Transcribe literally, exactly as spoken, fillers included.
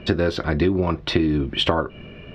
to this, I do want to start